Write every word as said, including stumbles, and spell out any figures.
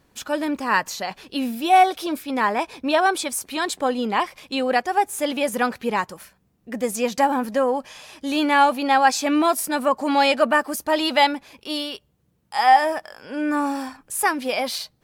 W szkolnym teatrze i w wielkim finale miałam się wspiąć po linach i uratować Sylwię z rąk piratów. Gdy zjeżdżałam w dół, lina owinęła się mocno wokół mojego baku z paliwem i... E, no, sam wiesz...